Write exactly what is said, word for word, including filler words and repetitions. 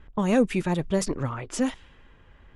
I hope you've had a pleasant ride, sir.